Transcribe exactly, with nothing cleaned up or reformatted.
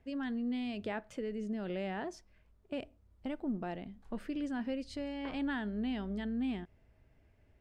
Δήμα αν είναι και άπτεται της νεολαίας, ε, ρε κουμπάρε, οφείλεις να φέρεις και ένα νέο, μια νέα.